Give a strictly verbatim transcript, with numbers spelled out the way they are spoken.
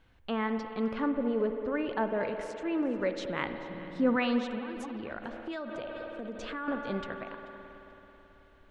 And, in company with three other extremely rich men, he arranged once a year a field day for the town of Intervale.